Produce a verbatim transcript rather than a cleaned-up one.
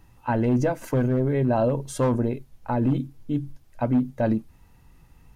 A Leia fue revelado sobre Ali ibn Abi Talib.